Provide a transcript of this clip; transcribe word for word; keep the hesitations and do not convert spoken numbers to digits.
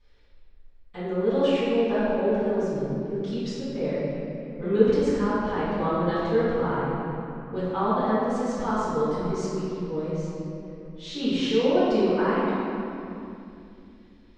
And the little shrivelled up old hillsman, who keeps the fair, removed his cob pipe long enough to reply, with all the emphasis possible to his squeaky voice, "She sure do, Ike."